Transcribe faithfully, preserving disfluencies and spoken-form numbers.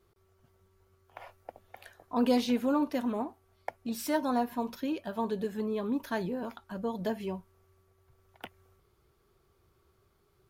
Engagé volontairement, il sert dans l'infanterie avant de devenir mitrailleur à bord d'avions.